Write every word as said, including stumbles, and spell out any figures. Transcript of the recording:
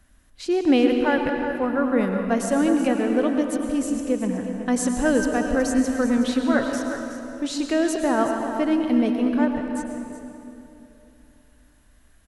She had made a carpet for her room by sewing together little bits and pieces given her, I suppose by persons for whom she works, for she goes about fitting and making carpets.